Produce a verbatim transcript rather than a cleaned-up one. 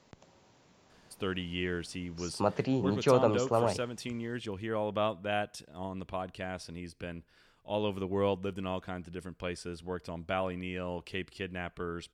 thirty years. He was Смотри, with Tom Doak for seventeen years. You'll hear all about that on the podcast, and he's been all over the world, lived in all kinds of different places, worked on Ballyneal, Cape Kidnappers,